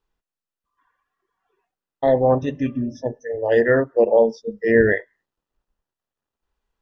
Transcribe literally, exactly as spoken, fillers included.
I wanted to do something lighter but also daring.